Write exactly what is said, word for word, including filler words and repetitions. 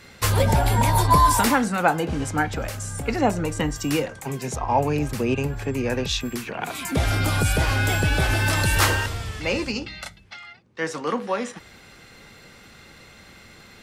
Sometimes it's not about making the smart choice. It just has to make sense to you. I'm just always waiting for the other shoe to drop. Maybe there's a little voice